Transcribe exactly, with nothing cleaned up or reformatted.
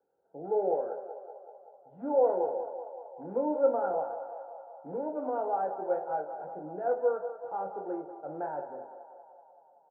Lord, you are Lord. Move in my life. Move in my life the way I, I can never possibly imagine.